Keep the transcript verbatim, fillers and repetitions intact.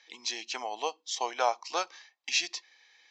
İnce Hekimoğlu, Soylu haklı, İşit